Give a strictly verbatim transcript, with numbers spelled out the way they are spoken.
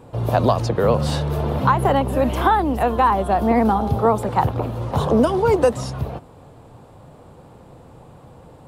Had lots of girls. I sat next to a ton of guys at Marymount Girls Academy. No way, that's...